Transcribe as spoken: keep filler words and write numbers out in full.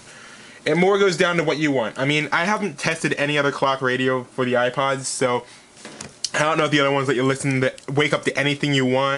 It more goes down to what you want. I mean, I haven't tested any other clock radio for the iPods, so I don't know if the other ones let you listen to Wake Up to anything you want.